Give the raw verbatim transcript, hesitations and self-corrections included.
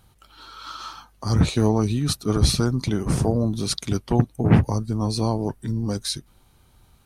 Archaeologists recently found the skeleton of a dinosaur in Mexico.